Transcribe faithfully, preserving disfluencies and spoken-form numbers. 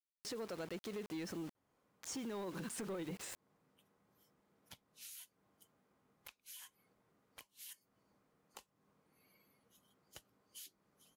仕事ができるっていうその知能がすごいです。